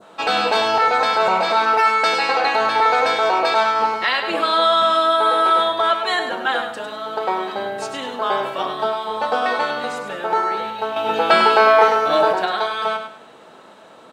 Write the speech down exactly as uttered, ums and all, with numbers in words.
Happy home up in the mountains, still my fondest memory of a time.